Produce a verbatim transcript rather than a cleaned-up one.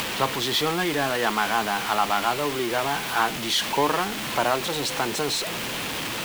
La posició enlairada i amagada a la vegada obligava a discórrer per altres estances